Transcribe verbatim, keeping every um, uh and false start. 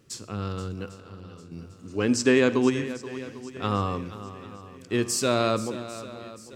on, on Wednesday, I believe. Um, it's uh,